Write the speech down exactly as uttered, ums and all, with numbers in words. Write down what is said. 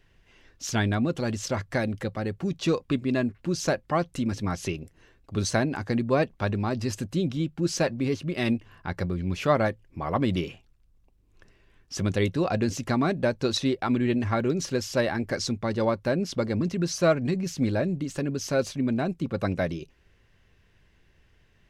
Senarai nama telah diserahkan kepada pucuk pimpinan pusat parti masing-masing. Keputusan akan dibuat pada Majlis Tertinggi Pusat B H B N akan bermesyuarat malam ini. Sementara itu, Adun Sikamat Datuk Seri Amiruddin Harun selesai angkat sumpah jawatan sebagai Menteri Besar Negeri Sembilan di Istana Besar Seri Menanti petang tadi.